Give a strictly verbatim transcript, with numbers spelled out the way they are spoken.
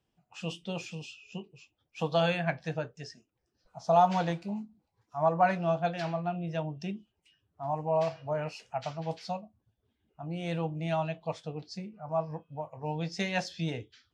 সুস্থ সোজা হয়ে হাঁটতে পারতেছি। আসসালামু আলাইকুম। আমার বাড়ি নোয়াখালী, আমার নাম নিজামুদ্দিন, আমার বয়স আটান্ন বছর। আমি এই রোগ নিয়ে অনেক কষ্ট করছি। আমার রোগ হয়েছে এসপিএ।